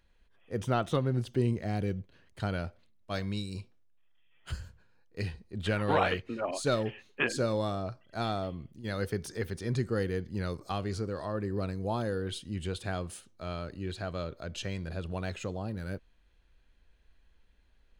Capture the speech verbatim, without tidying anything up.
It's not something that's being added kind of by me generally. Right, no. So, so, uh, um, you know, if it's, if it's integrated, you know, obviously they're already running wires. You just have, uh, you just have a, a chain that has one extra line in it.